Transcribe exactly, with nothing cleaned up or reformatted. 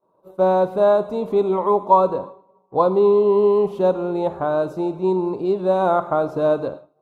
النفاثات في العقد ومن شر حاسد إذا حسد.